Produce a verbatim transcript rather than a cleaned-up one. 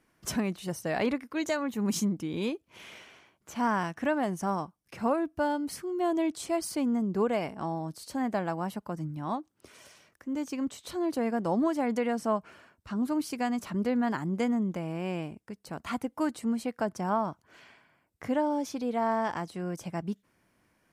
정해주셨어요. 아, 이렇게 꿀잠을 주무신 뒤. 자, 그러면서 겨울밤 숙면을 취할 수 있는 노래 어, 추천해달라고 하셨거든요. 근데 지금 추천을 저희가 너무 잘 드려서 방송 시간에 잠들면 안 되는데 그쵸? 다 듣고 주무실 거죠? 그러시리라 아주 제가 믿